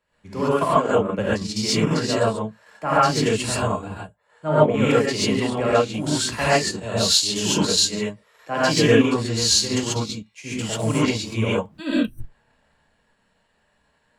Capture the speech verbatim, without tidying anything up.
都会放在我们本期节目的介绍中，大家记得去参考看看。那我们也有在简介中标记故事开始还有结束的时间，大家记得利用这些时间戳记去重复练习听用。嗯。